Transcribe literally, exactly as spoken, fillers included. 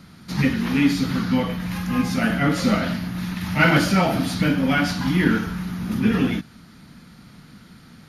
hit release of her book, Inside Outside. I myself have spent the last year literally